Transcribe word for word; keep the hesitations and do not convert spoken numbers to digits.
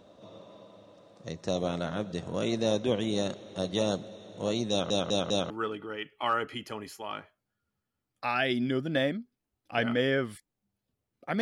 أي تاب على عبده. وإذا دعي أجاب وإذا دعا. Really great. R I P Tony Sly. I know the name. I yeah. may have